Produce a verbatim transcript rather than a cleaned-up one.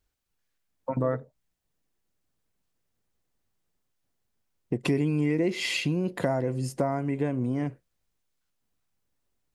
Vambora. Eu queria ir em Erechim, cara, visitar uma amiga minha.